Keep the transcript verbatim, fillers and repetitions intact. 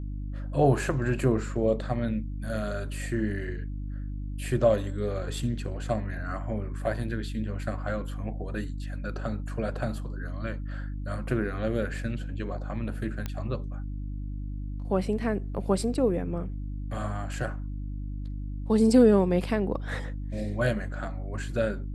哦，是不是就是说他们呃去去到一个星球上面，然后发现这个星球上还有存活的以前的探出来探索的人类，然后这个人类为了生存就把他们的飞船抢走了。火星探火星救援吗？啊、是啊，火星救援我没看过。我我也没看过，我是在